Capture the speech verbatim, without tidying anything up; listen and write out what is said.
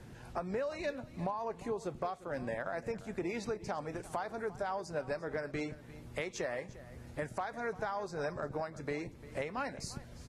A million molecules of buffer in there. I think you could easily tell me that five hundred thousand of them are going to be H A, and five hundred thousand of them are going to be A minus.